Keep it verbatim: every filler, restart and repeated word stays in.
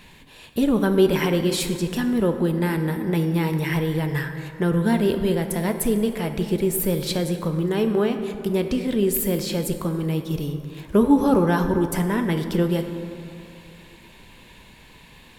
ĩrũgamĩire harĩ gĩcunjĩ kĩa mĩrongo ĩnana na inyanya harĩ igana na ũrugarĩ wĩ gatagatĩ-inĩ ka digrii Celsius ikũmi na ĩmwe nginya digrii Celsius ikũmi na igĩrĩ. Rũhuho rũrahurutana na gĩkĩro gĩa